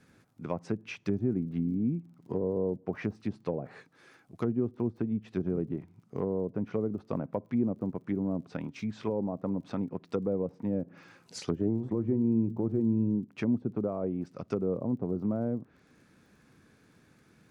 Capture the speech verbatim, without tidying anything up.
dvacet čtyři lidí po šesti stolech. U každého stolu sedí čtyři lidi. Ten člověk dostane papír, na tom papíru má napsané číslo, má tam napsaný od tebe vlastně složení, složení koření, k čemu se to dá jíst a tedy. A on to vezme.